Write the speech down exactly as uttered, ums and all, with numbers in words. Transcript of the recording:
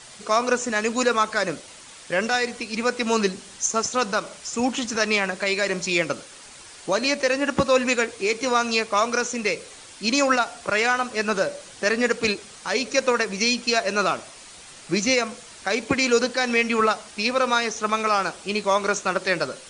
കോൺഗ്രസിന് അനുകൂലമാക്കാനും രണ്ടായിരത്തി ഇരുപത്തി മൂന്നിൽ സശ്രദ്ധം സൂക്ഷിച്ചു തന്നെയാണ് കൈകാര്യം ചെയ്യേണ്ടത്. വലിയ തെരഞ്ഞെടുപ്പ് തോൽവികൾ ഏറ്റുവാങ്ങിയ കോൺഗ്രസിന്റെ ഇനിയുള്ള പ്രയാണം എന്നത് തെരഞ്ഞെടുപ്പിൽ ഐക്യത്തോടെ വിജയിക്കുക എന്നതാണ്. വിജയം കൈപ്പിടിയിൽ ഒതുക്കാൻ വേണ്ടിയുള്ള തീവ്രമായ ശ്രമങ്ങളാണ് ഇനി കോൺഗ്രസ് നടത്തേണ്ടത്.